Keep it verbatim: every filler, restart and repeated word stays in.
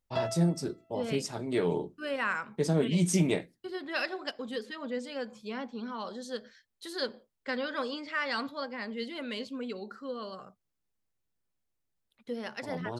啊，这样子哦，非对常有对呀、非常有意境耶。对对对，而且我感我觉得，所以我觉得这个体验还挺好的，就是就是感觉有种阴差阳错的感觉，就也没什么游客了。对，而且哦，它这